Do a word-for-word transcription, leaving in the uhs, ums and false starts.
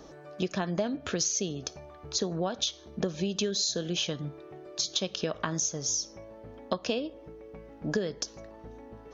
You can then proceed to watch the video solution to check your answers. Okay? Good.